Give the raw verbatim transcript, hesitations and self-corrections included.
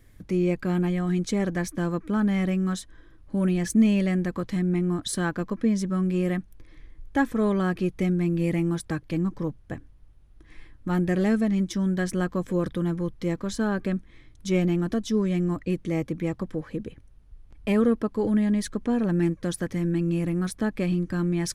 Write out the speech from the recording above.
Tiekana joihin tjerdastava planeeringos, hunjas niilentakot hemmengo saakako pinsibongiire, tafroolaaki temmengiirengos takkengo gruppe. Van der Leuvenin juntas lako fortune vuttiako saake, jenengota juujengo itleetipiako puhibi. Eurooppako unionisko parlamentosta temmengiirengos takehin kammias